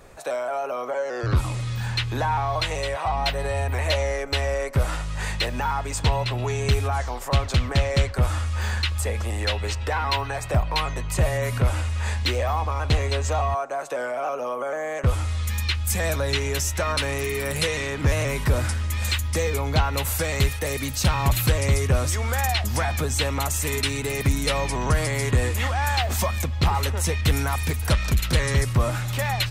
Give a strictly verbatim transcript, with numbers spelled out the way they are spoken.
Still elevate. Loud hit harder than a haymaker. And I be smoking weed like I'm from Jamaica. Taking your bitch down, that's the Undertaker. Yeah, all my niggas are, that's the elevator. Taylor, he a stunner, he a hit maker. They don't got no faith, they be tryna fade us. You mad? Rappers in my city, they be overrated. You Fuck the politic and I pick up the paper. Cash.